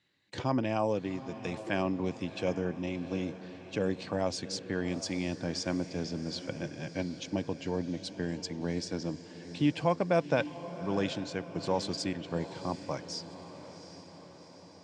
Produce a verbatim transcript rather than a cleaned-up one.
commonality that they found with each other, namely Jerry Krause experiencing anti-Semitism and Michael Jordan experiencing racism. Can you talk about that relationship, which also seems very complex?